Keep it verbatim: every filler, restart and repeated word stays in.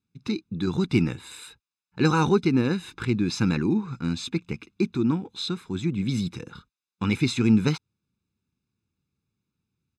de Roténeuf. Alors à Roténeuf, près de Saint-Malo, un spectacle étonnant s'offre aux yeux du visiteur. En effet, sur une vaste